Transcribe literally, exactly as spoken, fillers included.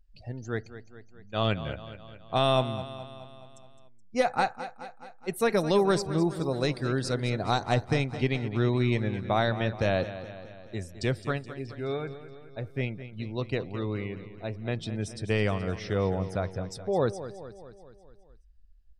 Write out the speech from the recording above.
Kendrick Nunn. Um, yeah, I, I, I, it's like a low-risk move for the Lakers. I mean, I, I think getting Rui in an environment that is different is good. I think you look at Rui, and I mentioned this today on our show on Sacktown Sports.